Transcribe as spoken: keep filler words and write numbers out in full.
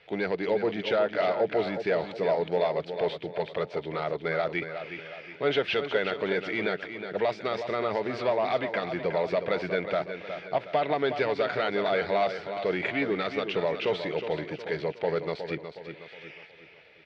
Kunehody Obodičák a opozícia ho chcela odvolávať z postu podpredsedu Národnej rady. Lenže všetko je nakoniec inak. Vlastná strana ho vyzvala, aby kandidoval za prezidenta. A v parlamente ho zachránil aj Hlas, ktorý chvíľu naznačoval čosi o politickej zodpovednosti.